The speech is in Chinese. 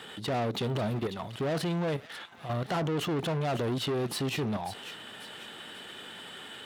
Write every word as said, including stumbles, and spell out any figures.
比较简短一点哦，主要是因为呃大多数重要的一些资讯哦。